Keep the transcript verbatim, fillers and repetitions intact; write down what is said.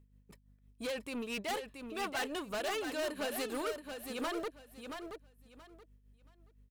ییٚلہِ تِم لیٖڈر مےٚ وننہٕ ورٲے غٲر حٲضِر روٗدۍ یِمن بہٕ